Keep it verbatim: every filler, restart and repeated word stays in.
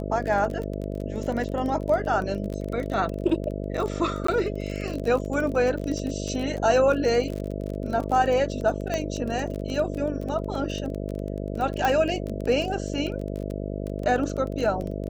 apagada, justamente pra não acordar, né? Não despertar. Eu fui, eu fui no banheiro, fiz xixi, aí eu olhei na parede da frente, né? E eu vi uma mancha. Na hora que, aí eu olhei bem assim, era um escorpião.